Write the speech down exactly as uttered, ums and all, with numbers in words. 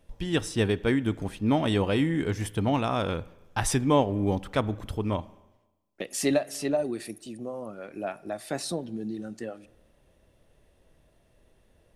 Pire, s'il n'y avait pas eu de confinement, il y aurait eu justement là euh, assez de morts, ou en tout cas beaucoup trop de morts. C'est là, c'est là où effectivement euh, la, la façon de mener l'interview